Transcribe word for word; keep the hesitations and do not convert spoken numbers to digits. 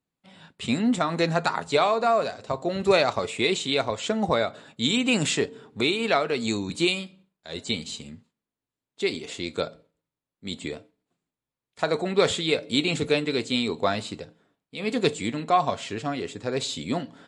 平常跟他打交道的，他工作也好，学习也好，生活也好，一定是围绕着有间而进行，这也是一个秘诀。他的工作事业一定是跟这个金有关系的，因为这个局中刚好时伤也是他的喜用，